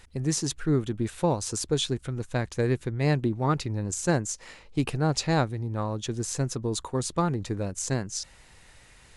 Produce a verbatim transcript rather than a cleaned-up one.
and this is proved to be false, especially from the fact that if a man be wanting in a sense, he cannot have any knowledge of the sensibles corresponding to that sense.